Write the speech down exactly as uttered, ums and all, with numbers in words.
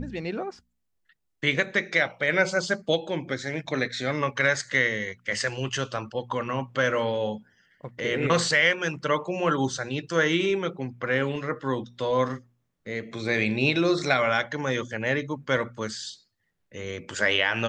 ¿Tienes vinilos? Fíjate que apenas hace poco empecé mi colección, no creas que, que sé mucho tampoco, ¿no? Pero Ok. eh, no sé, me entró como el gusanito ahí, me compré un reproductor eh, pues de vinilos, la verdad que medio genérico, pero pues, eh, pues ahí ando.